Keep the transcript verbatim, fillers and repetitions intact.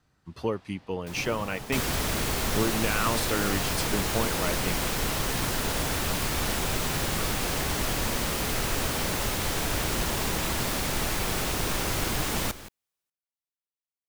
implore people and show. And I think we're now starting to reach a tipping point where I think